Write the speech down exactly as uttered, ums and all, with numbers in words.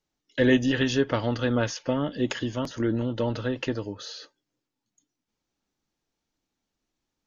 Elle est dirigée par André Massepain, écrivain sous le nom d'André Kédros.